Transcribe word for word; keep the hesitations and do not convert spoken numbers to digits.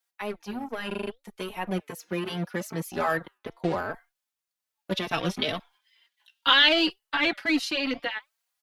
I do like that they had like this Raiding Christmas yard decor, which I thought was new. I I appreciated that.